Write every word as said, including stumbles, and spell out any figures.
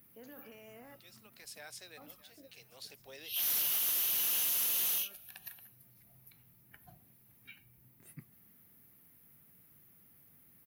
¿Qué es lo que ¿Qué es lo que se hace de noche que no se puede?